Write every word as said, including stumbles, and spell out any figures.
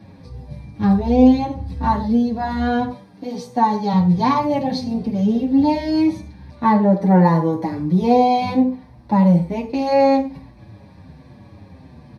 A ver, arriba está Yak Yak de Los Increíbles. Al otro lado también. Parece que